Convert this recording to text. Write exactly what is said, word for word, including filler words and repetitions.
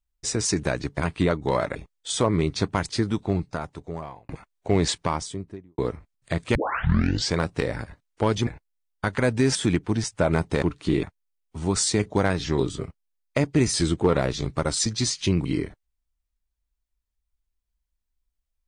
Necessidade para aqui e agora, somente a partir do contato com a alma, com o espaço interior, é que a ser na Terra, pode. Agradeço-lhe por estar na Terra porque você é corajoso. É preciso coragem para se distinguir.